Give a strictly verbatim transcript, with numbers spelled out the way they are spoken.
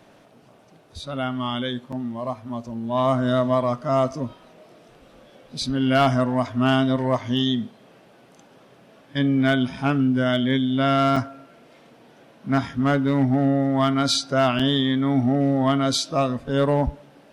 السلام عليكم ورحمة الله وبركاته. بسم الله الرحمن الرحيم. إن الحمد لله نحمده ونستعينه ونستغفره